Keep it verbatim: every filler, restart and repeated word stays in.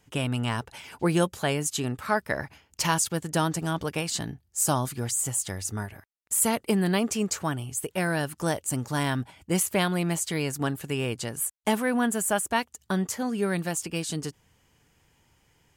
gaming app where you'll play as June Parker, tasked with a daunting obligation: solve your sister's murder. Set in the nineteen twenties, the era of glitz and glam, this family mystery is one for the ages. Everyone's a suspect until your investigation de-